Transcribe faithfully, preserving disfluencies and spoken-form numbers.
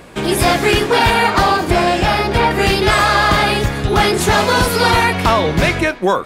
He's everywhere, all day and every night. When troubles lurk, I'll make it work.